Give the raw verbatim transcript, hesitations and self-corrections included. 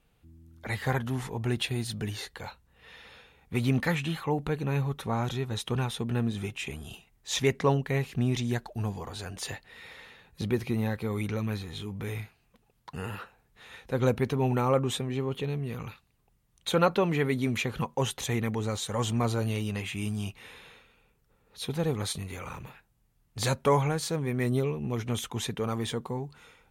Richardův obličej zblízka. Vidím každý chloupek na jeho tváři ve stonásobném zvětšení. Světlounké chmíří jak u novorozence. Zbytky nějakého jídla mezi zuby. Takhle pitomou náladu jsem v životě neměl. Co na tom, že vidím všechno ostřej nebo zas rozmazaněji než jiní? Co tady vlastně děláme? Za tohle jsem vyměnil možnost zkusit to na vysokou?